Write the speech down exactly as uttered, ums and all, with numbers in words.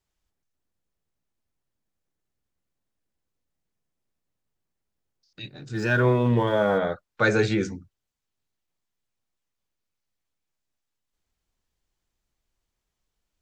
Fizeram uma paisagismo.